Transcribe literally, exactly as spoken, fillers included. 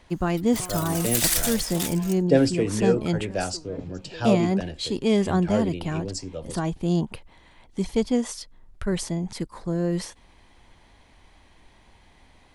by this time a person in whom you feel some interest, and she is on that account, as I think, the fittest person to close